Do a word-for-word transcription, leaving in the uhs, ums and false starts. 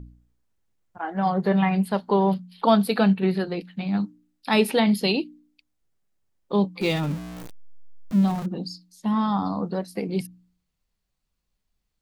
Northern lines आपको कौन सी country से देखनी है? आइसलैंड से ही? ओके। नॉर्थ ईस्ट, हाँ उधर से भी।